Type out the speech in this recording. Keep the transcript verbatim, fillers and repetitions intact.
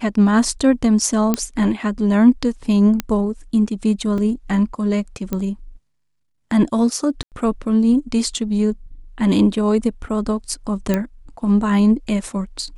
had mastered themselves and had learned to think both individually and collectively, and also to properly distribute and enjoy the products of their combined efforts.